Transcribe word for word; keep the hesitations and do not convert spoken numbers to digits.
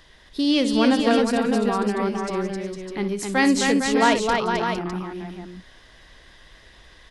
He is one of those to whom honor is due, and his friends should blight on him.